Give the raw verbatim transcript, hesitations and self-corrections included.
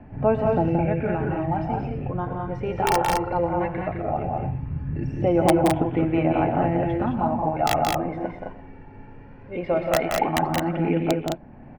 Toisessa oli mökyläinen lasiikkuna ja siitä aukesi talon näkyväpuoli. Se, johon kutsuttiin vieraita ja josta on valkoja alamista. Isoissa ikkunoista näki ilta